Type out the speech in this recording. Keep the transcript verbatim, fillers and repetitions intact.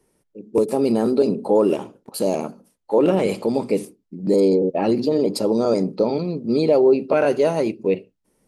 Fue caminando en cola. O sea, cola es como que de alguien le echaba un aventón, mira, voy para allá y pues.